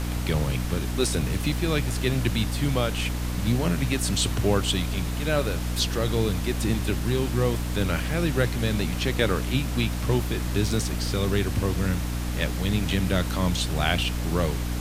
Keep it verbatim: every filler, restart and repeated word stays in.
going. But listen, if you feel like it's getting to be too much, you wanted to get some support so you can get out of that struggle and get to, into real growth, then I highly recommend that you check out our eight-week ProFit Business Accelerator program at winninggym dot com slash grow.